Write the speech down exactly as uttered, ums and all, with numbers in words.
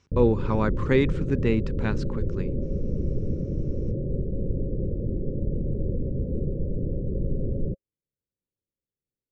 Oh, how I prayed for the day to pass quickly.